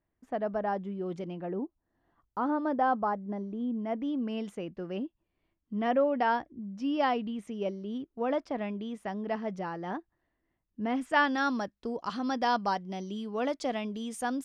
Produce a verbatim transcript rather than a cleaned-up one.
ಸರಬರಾಜು ಯೋಜನೆಗಳು, ಅಹಮದಾಬಾದ್ನಲ್ಲಿ ನದಿ ಮೇಲ್ಸೇತುವೆ, ನರೋಡಾ ಜಿಐಡಿಸಿಯಲ್ಲಿ ಒಳಚರಂಡಿ ಸಂಗ್ರಹ ಜಾಲ, ಮೆಹ್ಸಾನಾ ಮತ್ತು ಅಹಮದಾಬಾದ್ನಲ್ಲಿ ಒಳಚರಂಡಿ ಸಂಸ್